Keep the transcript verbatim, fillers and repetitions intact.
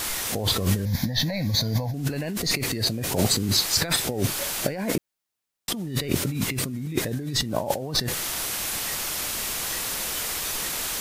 forsker ved Nationalmuseet, hvor hun blandt andet beskæftiger sig med fortidens skriftsprog. Og jeg har i studiet i dag, fordi det for nylig er lykkedes hende at oversætte